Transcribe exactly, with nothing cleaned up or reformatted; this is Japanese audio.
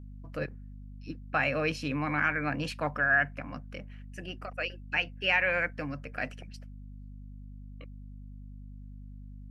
もっといっぱい美味しいものあるのに四国って思って、次こそいっぱい行ってやるって思って帰ってきました。